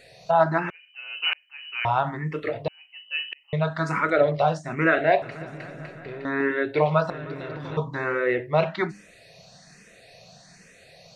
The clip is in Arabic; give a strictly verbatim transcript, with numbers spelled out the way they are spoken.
بتاع جنب يا عم ان انت تروح ده. هناك كذا حاجه لو انت عايز تعملها هناك. آه، تروح مثلا تاخد آه، مركب